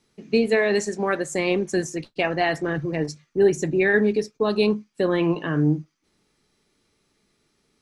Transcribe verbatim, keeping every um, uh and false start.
these are, this is more of the same. So this is a cat with asthma who has really severe mucus plugging, filling um,